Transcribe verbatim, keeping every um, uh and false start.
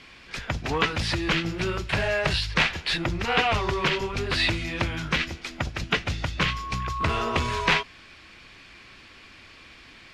What's in the past, tomorrow is here.